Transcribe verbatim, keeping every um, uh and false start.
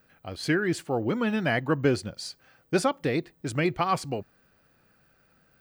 a series for women in agribusiness. This update is made possible